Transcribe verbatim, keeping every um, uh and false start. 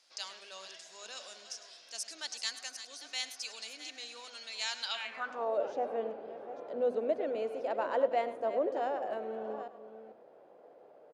downgeloadet wurde. Und das kümmert die ganz, ganz großen Bands, die ohnehin die Millionen und Milliarden auf dem Konto scheffeln, nur so mittelmäßig, aber alle Bands darunter ähm,